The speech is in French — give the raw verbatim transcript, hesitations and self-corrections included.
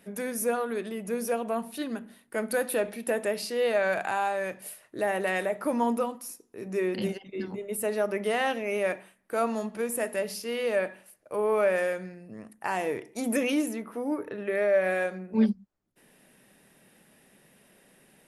deux heures, le- les deux heures d'un film, comme toi, tu as pu t'attacher euh, à euh, la, la, la commandante de, des, des Exactement. messagères de guerre et euh, comme on peut s'attacher euh, au, euh, à euh, Idriss, du coup, le, euh, Oui.